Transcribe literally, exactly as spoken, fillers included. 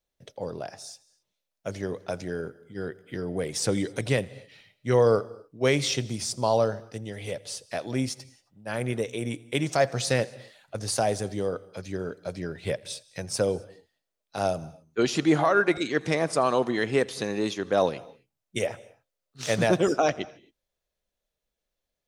or less of your of your your your waist. So you again, your waist should be smaller than your hips, at least ninety to eighty, eighty-five percent of the size of your of your of your hips. And so um it should be harder to get your pants on over your hips than it is your belly. Yeah. And that's right.